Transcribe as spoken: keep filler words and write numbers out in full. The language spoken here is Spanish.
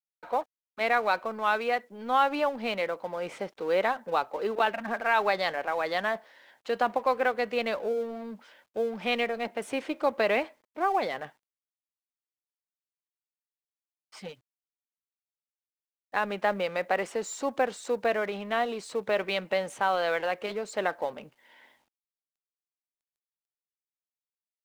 Era guaco, no había, no había un género, como dices tú, era guaco. Igual raguayana, raguayana, yo tampoco creo que tiene un, un género en específico, pero es raguayana. Sí. A mí también, me parece súper, súper original y súper bien pensado, de verdad que ellos se la comen.